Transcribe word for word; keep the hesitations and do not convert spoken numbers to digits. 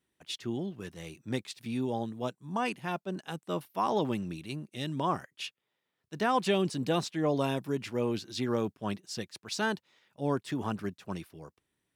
Watch tool with a mixed view on what might happen at the following meeting in March. The Dow Jones Industrial Average rose zero point six percent, or two hundred twenty-four points.